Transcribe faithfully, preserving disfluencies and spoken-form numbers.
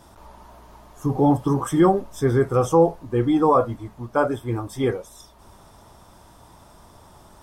Su construcción se retrasó debido a dificultades financieras.